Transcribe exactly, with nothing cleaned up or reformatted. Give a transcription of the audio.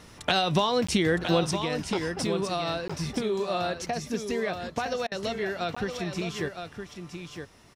Uh, volunteered uh, once volunteered again to once uh, again. to uh, test this theory out. By the way, I love your uh, Christian T-shirt. Uh, Christian T-shirt.